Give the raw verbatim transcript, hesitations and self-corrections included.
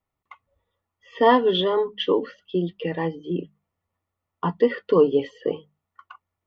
— Се вже-м чув скільки разів. А ти хто єси?